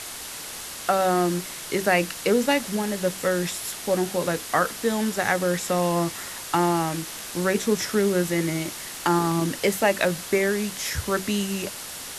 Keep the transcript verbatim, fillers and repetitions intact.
Um, it's like it was like one of the first quote unquote like art films I ever saw. Um, Rachel True is in it. Um, it's like a very trippy